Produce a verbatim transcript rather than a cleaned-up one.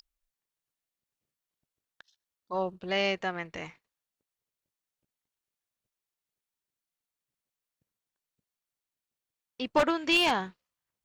Completamente. Y por un día.